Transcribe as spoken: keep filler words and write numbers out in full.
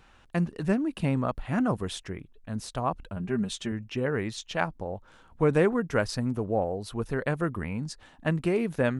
And then we came up Hanover Street and stopped under Mister Jerry's chapel, where they were dressing the walls with their evergreens, and gave them